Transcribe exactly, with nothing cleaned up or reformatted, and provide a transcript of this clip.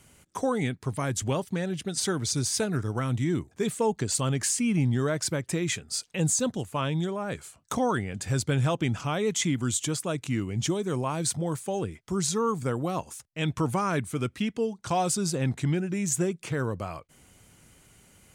Corient provides wealth management services centered around you. They focus on exceeding your expectations and simplifying your life. Corient has been helping high achievers just like you enjoy their lives more fully, preserve their wealth, and provide for the people, causes, and communities they care about.